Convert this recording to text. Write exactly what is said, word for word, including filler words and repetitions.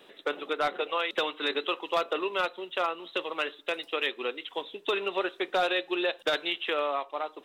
Pentru că dacă noi suntem înțelegători cu toată lumea, atunci nu se vor mai respecta nicio regulă. Nici constructorii nu vor respecta regulile, dar nici aparatul